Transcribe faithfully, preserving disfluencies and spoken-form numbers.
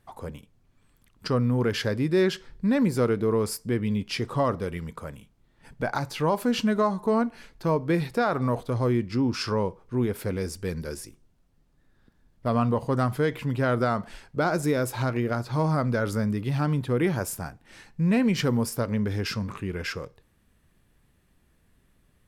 کنی. چون نور شدیدش نمیذاره درست ببینی چه کار داری میکنی. به اطرافش نگاه کن تا بهتر نقطه های جوش رو روی فلز بندازی. و من با خودم فکر میکردم بعضی از حقیقت ها هم در زندگی همینطوری هستن. نمیشه مستقیم بهشون خیره شد.